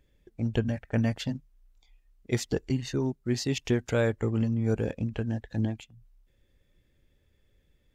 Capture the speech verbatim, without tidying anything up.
internet connection. If the issue persisted, try toggling your internet connection.